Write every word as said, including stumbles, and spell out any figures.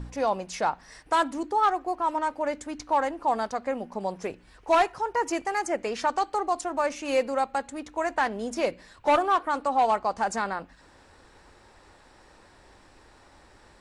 অমিত শাহ তার দ্রুত আরোগ্য কামনা করে টুইট করেন কর্ণাটকের মুখ্যমন্ত্রী। কয়েক ঘন্টা যেতে না যেতেই সাতাত্তর বছর বয়সী ইয়েদুরাপ্পা টুইট করে তার নিজের করোনা আক্রান্ত হওয়ার কথা জানান।